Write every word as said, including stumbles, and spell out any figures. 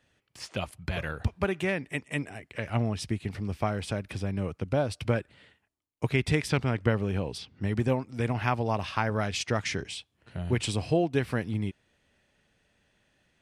stuff better. But, but again, and, and I, I'm only speaking from the fire side because I know it the best, but okay, take something like Beverly Hills. Maybe they don't, they don't have a lot of high-rise structures, okay. which is a whole different, you need